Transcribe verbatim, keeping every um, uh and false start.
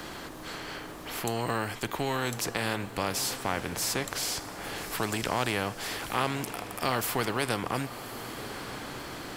for the chords and bus five and six for lead audio. Um, or for the rhythm, I'm